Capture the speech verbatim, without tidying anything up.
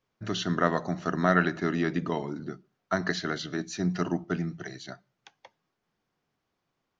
L'evento sembrava confermare le teorie di Gold, anche se la Svezia interruppe l'impresa.